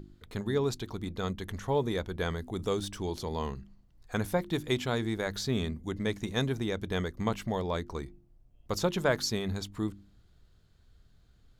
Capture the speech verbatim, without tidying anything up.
can realistically be done to control the epidemic with those tools alone. An effective H I V vaccine would make the end of the epidemic much more likely, but such a vaccine has proved